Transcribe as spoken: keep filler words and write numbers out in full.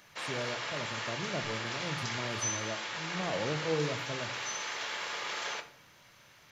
Ja tällä kertaa minä voin mennä ensimmäisenä ja mä olen oikeastalle.